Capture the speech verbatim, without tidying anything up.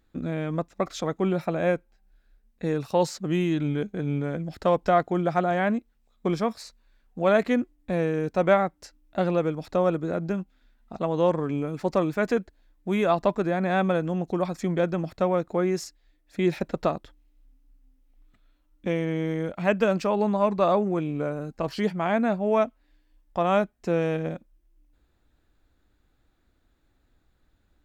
آآ ما اتفرّجتش على كل الحلقات آآ الخاصة بال ال المحتوى بتاع كل حلقة يعني، كل شخص، ولكن آآ تابعت أغلب المحتوى اللي بيتقدّم على مدار ال الفترة اللي فاتت، وأعتقد يعني آمل إن هم كل واحد فيهم بيقدّم محتوى كويس في الحتّة بتاعته. آآ هابدأ إن شاء الله النهارده أول ترشيح معانا هو قناة